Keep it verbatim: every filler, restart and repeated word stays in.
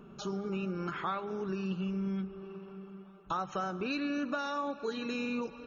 من حولهم أفبالباطل